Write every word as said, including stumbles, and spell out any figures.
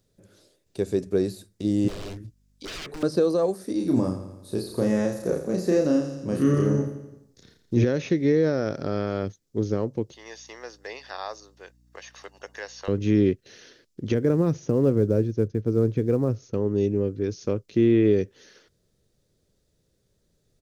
que é feito pra isso. E eu comecei a usar o Figma. Não sei se conhece, deve conhecer, né? Mas Hum, já cheguei a, a usar um pouquinho assim, mas bem raso. Da- acho que foi da criação de diagramação, na verdade. Eu tentei fazer uma diagramação nele uma vez, só que